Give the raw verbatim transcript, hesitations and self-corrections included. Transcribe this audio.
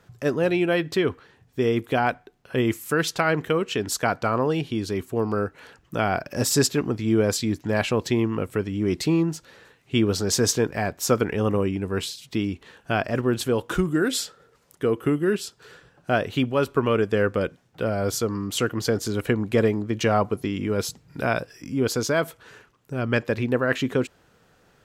Atlanta United, too. They've got a first-time coach in Scott Donnelly. He's a former uh, assistant with the U S Youth National Team for the U eighteens. He was an assistant at Southern Illinois University, uh, Edwardsville Cougars. Go Cougars. Uh, he was promoted there, but uh, some circumstances of him getting the job with the U S uh, U S S F uh, meant that he never actually coached.